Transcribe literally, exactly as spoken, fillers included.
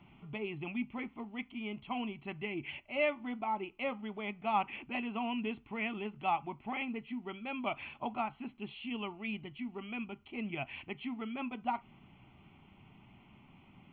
Bays, and we pray for Ricky and Tony today. Everybody, everywhere, God, that is on this prayer list, God. We're praying that you remember, oh God, Sister Sheila Reed, that you remember Kenya, that you remember Doctor